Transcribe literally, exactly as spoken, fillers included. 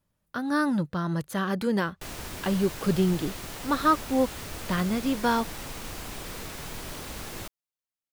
ꯑꯉꯥꯡ ꯅꯨꯄꯥꯃꯆꯥ ꯑꯗꯨꯅ ꯑꯌꯨꯛ ꯈꯨꯗꯤꯡꯒꯤ ꯃꯍꯥꯛꯄꯨ ꯇꯥꯟꯅꯔꯤꯕ